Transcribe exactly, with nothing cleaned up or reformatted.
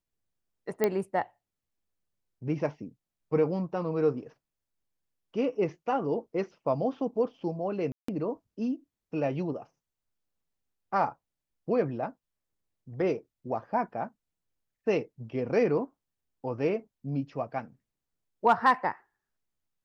Estoy lista. Dice así, pregunta número diez. ¿Qué estado es famoso por su mole negro y tlayudas? A, Puebla, B, Oaxaca, C, Guerrero o D, Michoacán. Oaxaca.